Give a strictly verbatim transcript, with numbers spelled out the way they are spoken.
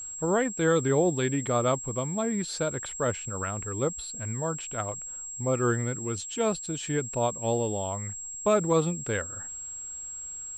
For right there the old lady got up with a mighty set expression around her lips and marched out, muttering that it was just as she had thought all along. Bud wasn't there.